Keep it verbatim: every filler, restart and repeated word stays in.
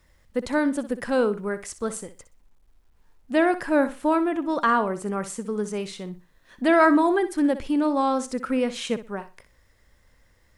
The terms of the code were explicit. There occur formidable hours in our civilization. There are moments when the penal laws decree a shipwreck.